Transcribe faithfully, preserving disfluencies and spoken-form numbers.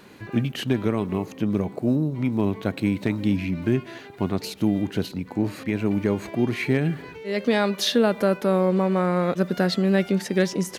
Liczne grono w tym roku, mimo takiej tęgiej zimy, ponad stu uczestników bierze udział w kursie. Jak miałam trzy lata, to mama zapytała się mnie, na jakim chcę grać instrumencie.